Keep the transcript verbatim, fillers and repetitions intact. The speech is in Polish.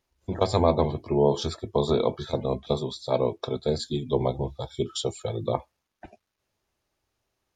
Tymczasem Adam wypróbował wszystkie pozy opisane od czasów starokreteńskich do Magnusza Hirschfelda.